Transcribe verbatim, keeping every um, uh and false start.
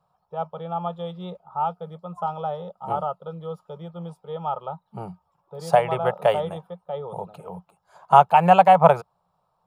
त्या परिणामाच्या ऐवजी हा कधी पण चांगला आहे. हा रात्रंदिवस कधी तुम्ही स्प्रे मारला तरी साईड इफेक्ट काही साईड इफेक्ट काही होत नाही. Okay okay. हा कांद्याला काय फरक